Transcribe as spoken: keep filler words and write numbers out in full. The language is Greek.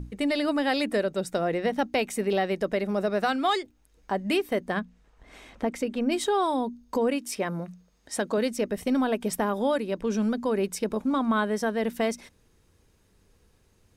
Γιατί είναι λίγο μεγαλύτερο το story. Δεν θα παίξει δηλαδή το περίφημο των παιδών μόλ. Αντίθετα, θα ξεκινήσω κορίτσια μου. Στα κορίτσια απευθύνομαι, αλλά και στα αγόρια που ζουν με κορίτσια, που έχουν μαμάδες, αδερφές.